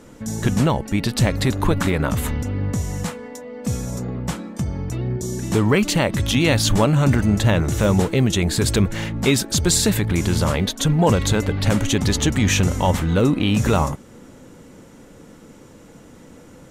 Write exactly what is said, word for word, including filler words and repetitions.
could not be detected quickly enough. The Raytec G S one hundred ten thermal imaging system is specifically designed to monitor the temperature distribution of low E glass.